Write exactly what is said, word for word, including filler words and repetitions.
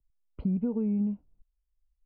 piberygende